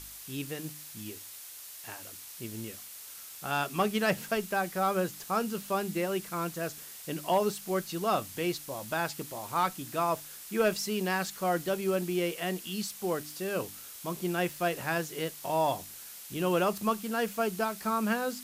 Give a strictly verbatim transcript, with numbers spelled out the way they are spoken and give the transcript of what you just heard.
Even you, Adam. Even you. Uh, Monkey Knife Fight dot com has tons of fun daily contests in all the sports you love. Baseball, basketball, hockey, golf, U F C, NASCAR, W N B A, and esports too. Monkey Knife Fight has it all. You know what else Monkey Knife Fight dot com has?